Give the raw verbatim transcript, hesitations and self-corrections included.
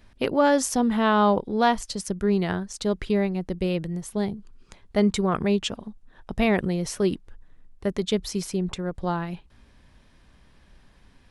It was, somehow, less to Sabrina, still peering at the babe in the sling, than to Aunt Rachel, apparently asleep, that the gypsy seemed to reply,